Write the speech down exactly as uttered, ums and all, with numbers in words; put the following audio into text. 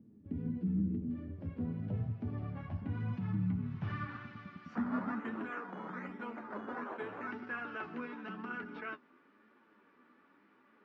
La buena marcha.